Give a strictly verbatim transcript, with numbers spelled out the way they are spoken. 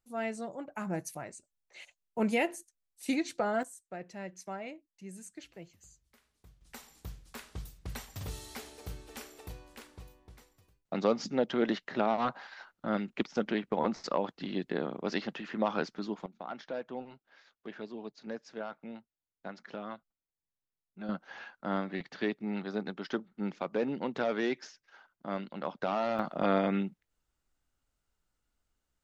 Weise und Arbeitsweise. Und jetzt viel Spaß bei Teil zwei dieses Gespräches. Ansonsten natürlich klar, ähm, gibt es natürlich bei uns auch die, der, was ich natürlich viel mache, ist Besuch von Veranstaltungen, wo ich versuche zu netzwerken, ganz klar. Ja, äh, wir treten, wir sind in bestimmten Verbänden unterwegs ähm, und auch da ähm,